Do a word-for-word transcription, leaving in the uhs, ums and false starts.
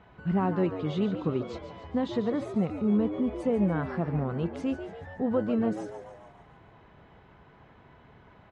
Radojke Živković, naše vrsne umetnice na harmonici, uvodi nas